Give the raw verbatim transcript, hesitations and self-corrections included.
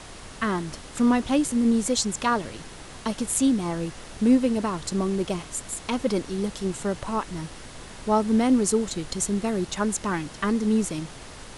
and, from my place in the musicians' gallery, I could see Mary moving about among the guests, evidently looking for a partner, while the men resorted to some very transparent and amusing,